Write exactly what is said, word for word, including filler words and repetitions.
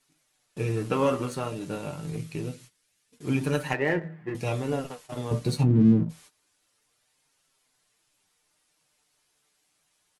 إيه، ده برضه سهل ده يعني كده. قول لي ثلاث حاجات بتعملها لما بتصحى من النوم.